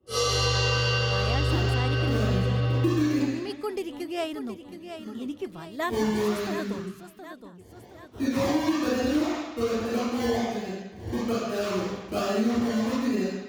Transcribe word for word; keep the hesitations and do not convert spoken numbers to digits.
അയാൾ സംസാരിക്കുന്നത് ഉമ്മിക്കൊണ്ടിരിക്കുകയായിരുന്നു. എനിക്ക് വല്ലാത്ത അസ്വസ്ഥത തോന്നി.